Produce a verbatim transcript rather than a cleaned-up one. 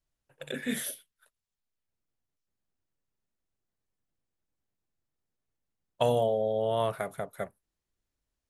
อ๋อครับครับครับ